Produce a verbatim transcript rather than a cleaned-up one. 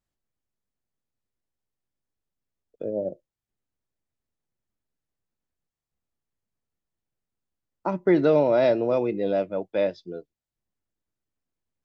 É. Ah, perdão, é, não é o Win Eleven, é o P S mesmo.